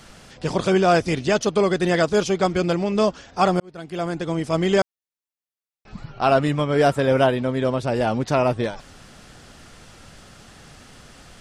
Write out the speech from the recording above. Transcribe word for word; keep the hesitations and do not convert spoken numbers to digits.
que Jorge Vilda va a decir, ya he hecho todo lo que tenía que hacer, soy campeón del mundo, ahora me voy tranquilamente con mi familia. Ahora mismo me voy a celebrar y no miro más allá. Muchas gracias.